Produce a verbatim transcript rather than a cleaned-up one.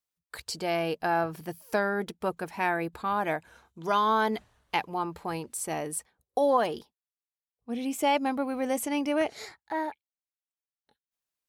today of the third book of Harry Potter, Ron at one point says, "Oi." What did he say? Remember we were listening to it? Uh,